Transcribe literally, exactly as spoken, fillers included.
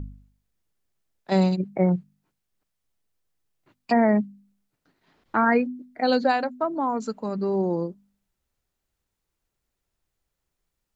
É, é, é. Aí ela já era famosa quando.